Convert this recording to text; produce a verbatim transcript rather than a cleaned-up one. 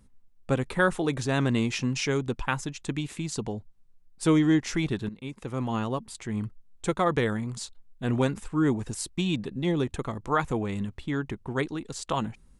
but a careful examination showed the passage to be feasible, so we retreated an eighth of a mile upstream, took our bearings, and went through with a speed that nearly took our breath away and appeared to greatly astonish